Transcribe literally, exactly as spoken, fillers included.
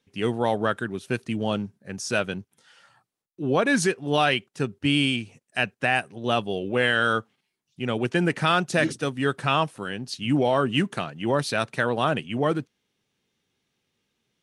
The overall record was fifty-one and seven. What is it like to be at that level where, you know, within the context of your conference, you are UConn, you are South Carolina, you are the